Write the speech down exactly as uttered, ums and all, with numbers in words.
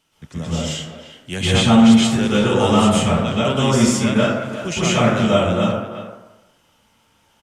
yaşanmışlıkları olan şarkılar. Dolayısıyla bu şarkılarla